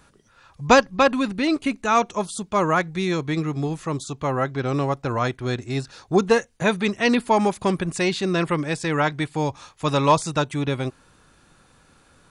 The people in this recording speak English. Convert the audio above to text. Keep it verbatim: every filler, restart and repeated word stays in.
But but with being kicked out of Super Rugby or being removed from Super Rugby, I don't know what the right word is, would there have been any form of compensation then from S A Rugby for, for the losses that you would have encountered?